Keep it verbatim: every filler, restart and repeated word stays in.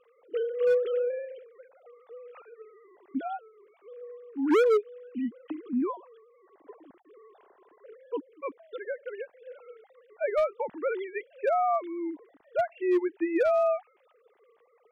Hey guys, welcome back to music. Um, back here with the uh,